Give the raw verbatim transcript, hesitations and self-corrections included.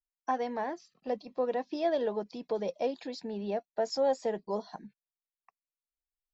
Además, la tipografía del logotipo de Atresmedia pasó a ser Goldham.